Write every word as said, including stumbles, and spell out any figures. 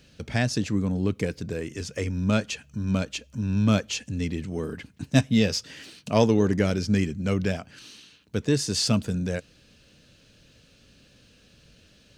The passage we're going to look at today is a much, much, much needed word. Yes, all the Word of God is needed, no doubt. But this is something that